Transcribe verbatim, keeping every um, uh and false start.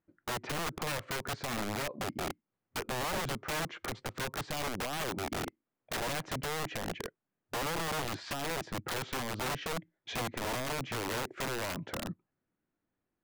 we tend to put our focus on what we eat, but the Wise approach puts the focus on why we eat, and that's a game changer. The Wise uses science and personalization so you can manage your weight for the long term.